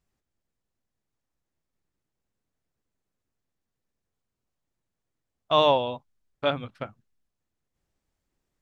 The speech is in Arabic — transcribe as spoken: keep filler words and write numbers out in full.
اه، فاهمك فاهم.